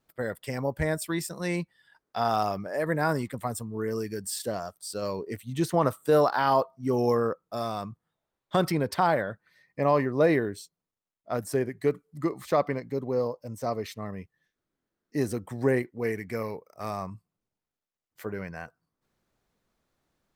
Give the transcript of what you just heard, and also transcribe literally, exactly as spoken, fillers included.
pair of camo pants recently. Um, every now and then you can find some really good stuff. So if you just want to fill out your um, hunting attire and all your layers, I'd say that good, good shopping at Goodwill and Salvation Army is a great way to go um, for doing that.